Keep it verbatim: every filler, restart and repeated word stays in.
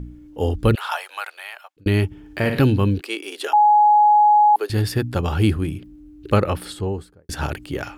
Oppenheimer ने अपने atom bomb की ईजाद की वजह से तबाही हुई पर अफसोस का इजहार किया।